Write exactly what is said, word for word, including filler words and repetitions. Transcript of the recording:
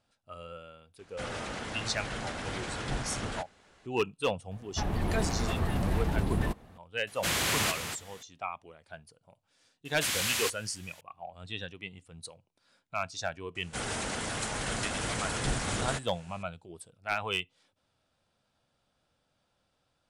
呃这个影响哦，或者是公司哦。如果这种重复的行为，一开始其实不会太困扰人哦，在这种困扰人的时候，其实大家不会来看诊哦。一开始可能就只有三十秒吧，哦，那接下来就变一分钟，那接下来就会变得变得慢慢的，它是一种慢慢的过程，大家会